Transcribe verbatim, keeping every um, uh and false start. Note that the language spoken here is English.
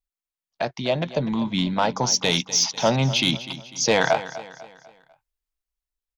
At the end of the movie, Michael states, tongue-in-cheek, "Sarah,